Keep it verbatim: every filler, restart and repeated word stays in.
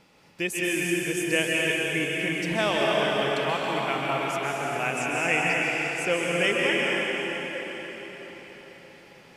This is this death. We can tell they're talking about how this happened last night. So they went